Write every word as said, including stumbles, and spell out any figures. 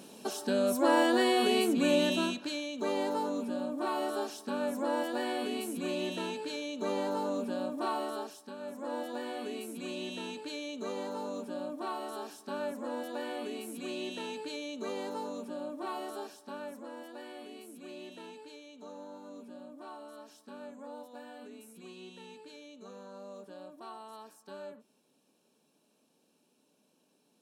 The swirling river, river, the river, the swirling river, river, the river, the swirling river, river, the river, the swirling river, river, the river, the swirling river, oh, the vast, the swirling river, oh, the vast, the